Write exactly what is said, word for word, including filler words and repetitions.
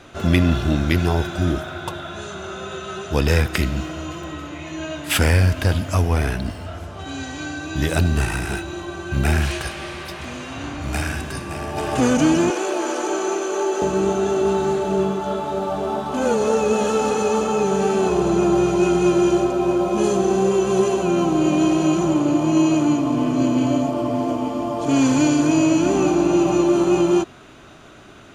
منه من عقوق، ولكن فات الأوان لأنها ماتت ماتت